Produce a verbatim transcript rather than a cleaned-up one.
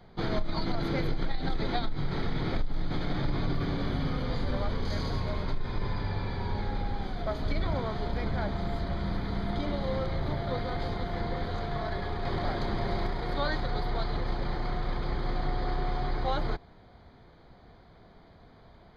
Скинула бы пекать. Скинула еду, позаду Дозволите, господине. Позна.